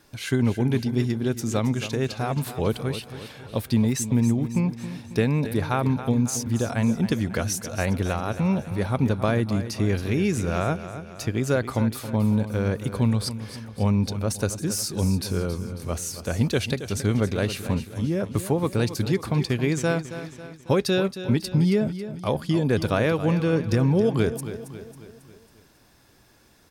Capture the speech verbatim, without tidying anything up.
Schöne Runde, die wir hier wieder zusammengestellt haben. Freut euch auf die nächsten Minuten, denn wir haben uns wieder einen Interviewgast eingeladen. Wir haben dabei die Theresa. Theresa kommt von äh, Econus und was das ist und äh, was dahinter steckt, das hören wir gleich von ihr. Bevor wir gleich zu dir kommen, Theresa, heute mit mir, auch hier in der Dreierrunde, der Moritz.